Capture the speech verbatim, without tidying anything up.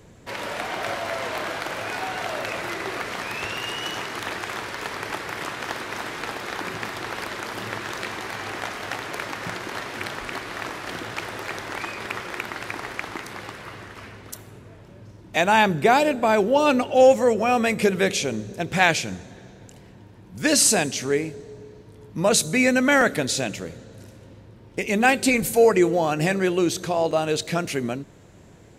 And I am guided by one overwhelming conviction and passion. This century must be an American century. In nineteen forty-one, Henry Luce called on his countrymen